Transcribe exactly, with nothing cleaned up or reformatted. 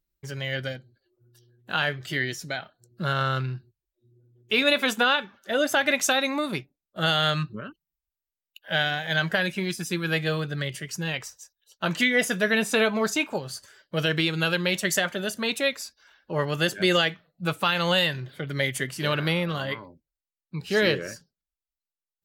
in there that I'm curious about. Um, even if it's not, it looks like an exciting movie. Um, yeah. uh, and I'm kind of curious to see where they go with The Matrix next. I'm curious if they're going to set up more sequels. Will there be another Matrix after this Matrix? Or will this yes. be like the final end for The Matrix? You know yeah. what I mean? Like, I'm curious.